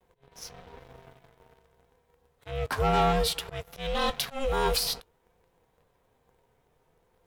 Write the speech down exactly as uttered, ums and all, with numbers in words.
Enclosed within a tomb of stone.